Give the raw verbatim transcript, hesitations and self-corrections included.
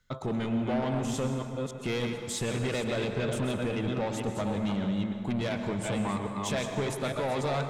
come un bonus che servirebbe alle persone per il post pandemia, quindi ecco insomma c'è questa cosa